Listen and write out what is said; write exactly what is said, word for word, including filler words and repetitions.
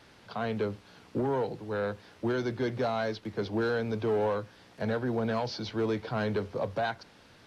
kind of world where we're the good guys because we're in the door and everyone else is really kind of a back